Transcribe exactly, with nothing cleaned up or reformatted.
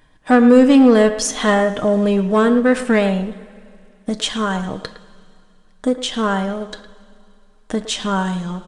Her moving lips had only one refrain: the child, the child, the child.